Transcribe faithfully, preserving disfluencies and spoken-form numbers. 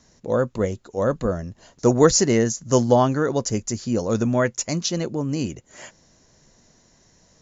or a break or a burn, the worse it is, the longer it will take to heal, or the more attention it will need.